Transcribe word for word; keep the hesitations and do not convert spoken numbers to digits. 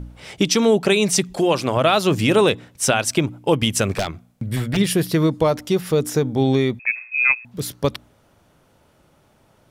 І чому українці кожного разу вірили царським обіцянкам? В більшості випадків це були спадкові